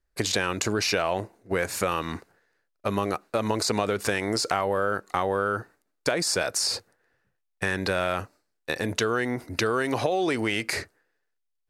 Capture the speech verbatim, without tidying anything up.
package down to Rochelle with, um, among among some other things, our our dice sets, and uh, and during during Holy Week,